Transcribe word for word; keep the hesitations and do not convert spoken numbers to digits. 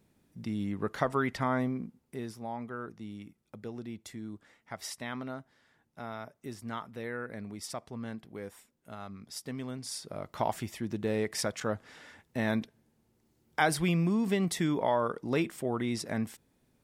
The recovery time is longer. The ability to have stamina uh, is not there, and we supplement with um, stimulants, uh, coffee through the day, et cetera. And as we move into our late forties and